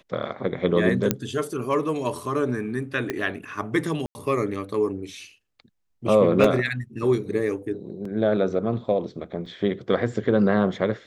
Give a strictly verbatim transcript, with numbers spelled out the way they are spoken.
فحاجة حلوة يعني انت جدا. اكتشفت الحوار ده مؤخرا، ان انت ال- يعني حبيتها مؤخرا يعتبر، مش مش اه من بدري لا، يعني، انت قوي قرايه وكده. لا لا زمان خالص ما كانش فيه، كنت بحس كده انها مش عارف